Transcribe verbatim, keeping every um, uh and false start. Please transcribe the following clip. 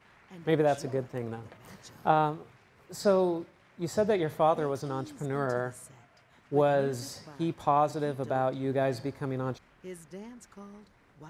Maybe that's a good thing, though. Um, so you said that your father was an entrepreneur. Was he positive about you guys becoming entrepreneurs? His dance called Wow